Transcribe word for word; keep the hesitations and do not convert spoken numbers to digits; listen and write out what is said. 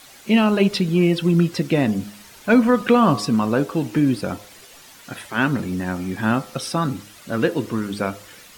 In our later years we meet again, over a glass in my local boozer. A family now you have, a son, a little bruiser,